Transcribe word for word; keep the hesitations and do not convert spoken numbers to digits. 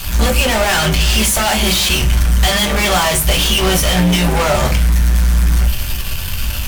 Looking around, he saw his sheep, and then realized that he was in a new world.